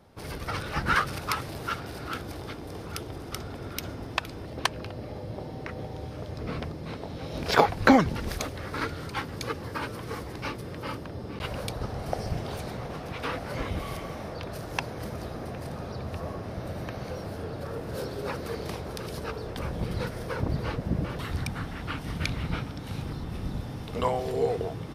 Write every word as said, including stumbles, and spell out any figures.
Let's go. Come on. No.